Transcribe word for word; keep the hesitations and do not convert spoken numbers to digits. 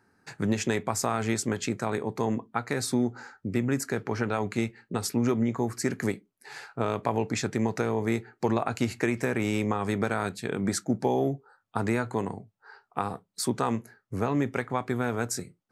V dnešnej pasáži sme čítali o tom, aké sú biblické požiadavky na služobníkov v cirkvi. Pavol píše Timoteovi, podľa akých kritérií má vyberať biskupov a diakonov. A sú tam veľmi prekvapivé veci.